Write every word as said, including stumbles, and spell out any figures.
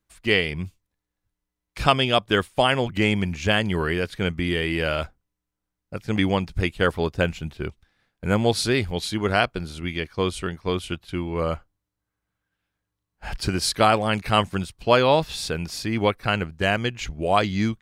game coming up, their final game in January. That's going to be a uh, that's going to be one to pay careful attention to. And then we'll see. We'll see what happens as we get closer and closer to uh, to the Skyline Conference playoffs and see what kind of damage Y U